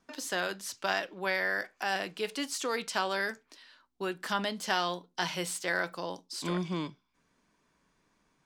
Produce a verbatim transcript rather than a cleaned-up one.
episodes, but where a gifted storyteller would come and tell a hysterical story. Mm-hmm.